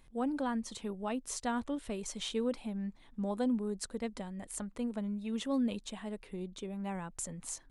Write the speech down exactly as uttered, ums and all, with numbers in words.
One glance at her white, startled face assured him, more than words could have done, that something of an unusual nature had occurred during their absence.